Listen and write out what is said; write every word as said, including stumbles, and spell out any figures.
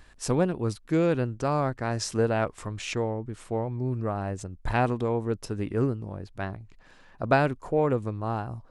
So when it was good and dark, I slid out from shore before moonrise and paddled over to the Illinois bank, about a quarter of a mile,